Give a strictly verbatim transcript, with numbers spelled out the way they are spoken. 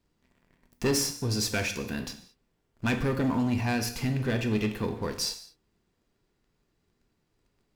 This was a special event. My program only has ten graduated cohorts.